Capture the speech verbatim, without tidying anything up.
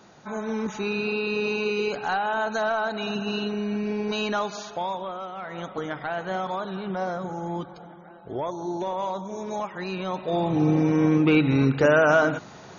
في آذانهم من الصواعق حذر الموت والله محيط بالكافرين